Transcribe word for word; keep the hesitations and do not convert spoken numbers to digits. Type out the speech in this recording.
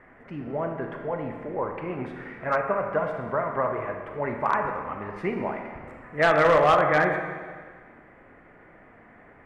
fifty-one to twenty-four Kings, and I thought Dustin Brown probably had twenty-five of them. I mean, it seemed like. Yeah, there were a lot of guys